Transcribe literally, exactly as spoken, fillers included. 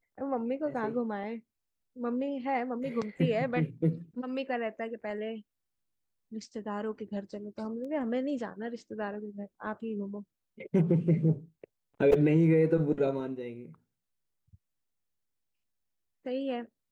Mummy को ऐसे कहाँ ही। घुमाए, मम्मी है, मम्मी घूमती है, बट मम्मी का रहता है कि पहले रिश्तेदारों के घर चलो, तो हम लोग हमें नहीं जाना रिश्तेदारों के घर, आप ही घूमो। अगर नहीं गए तो बुरा मान जाएंगे। सही है।